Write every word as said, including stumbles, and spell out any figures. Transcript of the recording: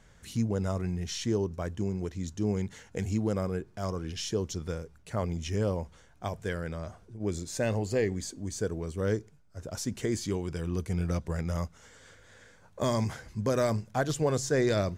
He went out in his shield by doing what he's doing, and he went on out on his shield to the county jail out there in, uh, was it San Jose? We we said it was, right? I, I see Casey over there looking it up right now. Um, but um, I just want to say, uh,